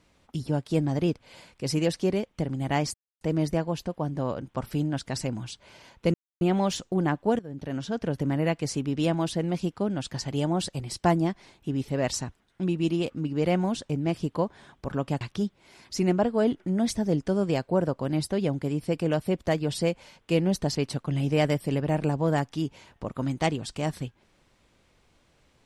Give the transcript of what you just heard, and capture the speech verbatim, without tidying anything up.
Y yo aquí en Madrid, que si Dios quiere terminará este mes de agosto cuando por fin nos casemos. Teníamos un acuerdo entre nosotros, de manera que si vivíamos en México nos casaríamos en España y viceversa. Vivirí, viviremos en México, por lo que aquí. Sin embargo, él no está del todo de acuerdo con esto y aunque dice que lo acepta, yo sé que no está hecho con la idea de celebrar la boda aquí por comentarios que hace.